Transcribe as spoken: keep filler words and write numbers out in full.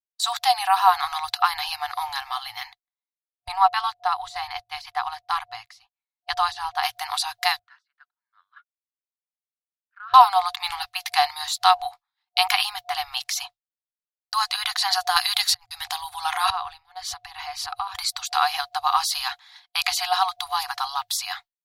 Suhteeni rahaan on ollut aina hieman ongelmallinen. Minua pelottaa usein, ettei sitä ole tarpeeksi, ja toisaalta etten osaa käyttää sitä kunnolla. Raha on ollut minulle pitkään myös tabu, enkä ihmettele miksi. tuhatyhdeksänsataayhdeksänkymmentäluvulla raha oli monessa perheessä ahdistusta aiheuttava asia, eikä sillä haluttu vaivata lapsia.